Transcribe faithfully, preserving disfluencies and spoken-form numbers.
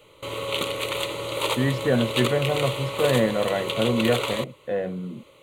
Cristian, estoy pensando justo en organizar un viaje. Eh,